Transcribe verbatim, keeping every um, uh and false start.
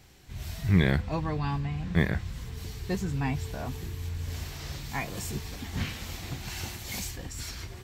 Yeah. Overwhelming. Yeah. This is nice though. All right, let's see. What's this?